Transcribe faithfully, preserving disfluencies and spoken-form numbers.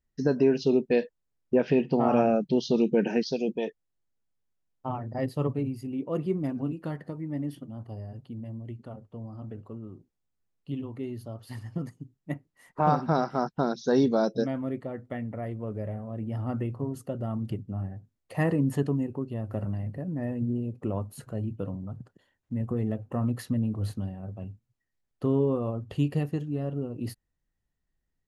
सीधा डेढ़ सौ रुपये, या फिर तुम्हारा हाँ दो सौ रुपये, ढाई सौ रुपये। हाँ, ढाई सौ रुपये इजीली। और ये मेमोरी कार्ड का भी मैंने सुना था यार, कि मेमोरी कार्ड तो वहाँ बिल्कुल किलो के हिसाब से मिलते हैं। हाँ और हाँ हाँ हाँ, सही बात है। मेमोरी कार्ड, पेन ड्राइव वगैरह, और यहाँ देखो उसका दाम कितना है। खैर, इनसे तो मेरे को क्या करना है, क्या मैं ये क्लॉथ्स का ही करूँगा। मेरे को इलेक्ट्रॉनिक्स में नहीं घुसना यार भाई। तो अ, ठीक है फिर यार, इस